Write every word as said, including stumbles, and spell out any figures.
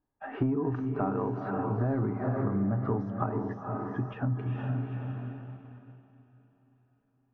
Heel styles vary from metal spikes to chunky.